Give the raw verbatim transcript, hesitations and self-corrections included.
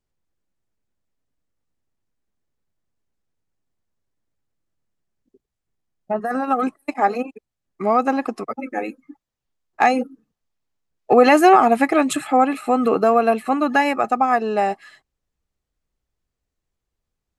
ما ده اللي انا قلت لك عليه. ما هو ده اللي كنت بقول لك عليه. ايوه. ولازم على فكرة نشوف حوار الفندق ده، ولا الفندق ده هيبقى تبع ال...